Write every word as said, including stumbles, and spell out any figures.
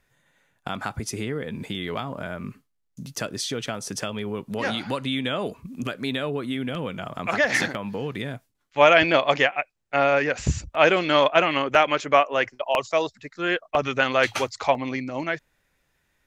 I'm happy to hear it and hear you out. Um, you t- this is your chance to tell me what what, yeah. you, what do you know. Let me know what you know, and I'm happy okay. to stick on board. Yeah. What I know. Okay. Uh, yes. I don't know. I don't know that much about like the Oddfellows particularly, other than like what's commonly known. I